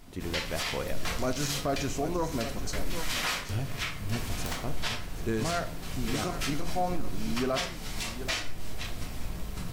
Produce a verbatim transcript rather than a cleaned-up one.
Die jullie weggooien. Maar dus spuit je zonder of met vaccin? Ja, met vaccin gehad. Dus, maar je, ja. kan, je kan gewoon... Je laat, je laat